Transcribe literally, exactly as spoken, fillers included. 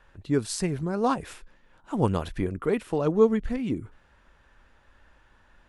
You have saved my life. I will not be ungrateful. I will repay you."